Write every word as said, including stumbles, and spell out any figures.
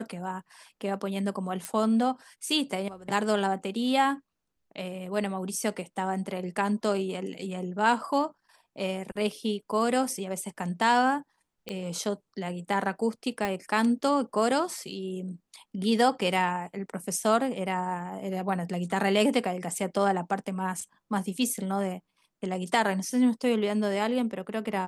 que va, que va poniendo como el fondo. Sí, está Dardo en la batería, eh, bueno, Mauricio que estaba entre el canto y el, y el bajo, eh, Regi coros y a veces cantaba, eh, yo la guitarra acústica, el canto, coros, y Guido, que era el profesor, era, era bueno, la guitarra eléctrica, el que hacía toda la parte más, más difícil, ¿no? de, de la guitarra. No sé si me estoy olvidando de alguien, pero creo que era